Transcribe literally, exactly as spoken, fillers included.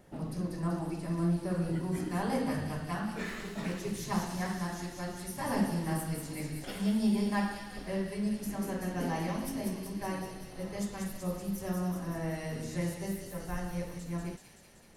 Bo trudno mówić o monitoringu w toaletach, prawda? Czy w szatniach, na przykład przy salach gimnastycznych. Niemniej jednak wyniki są zadowalające i tutaj też Państwo widzą, że zdecydowanie uczniowie